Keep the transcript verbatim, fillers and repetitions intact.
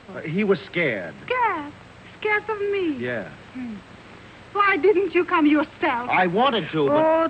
Uh, he was scared. Scared? Scared of me? Yeah. Hmm. Why didn't you come yourself? I wanted to, but... Oh,